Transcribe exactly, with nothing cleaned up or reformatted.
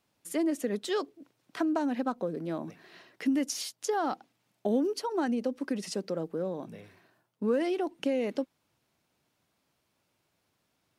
에스엔에스를 쭉 탐방을 해봤거든요. 네. 근데 진짜 엄청 많이 떡볶이를 드셨더라고요. 네. 왜 이렇게 떡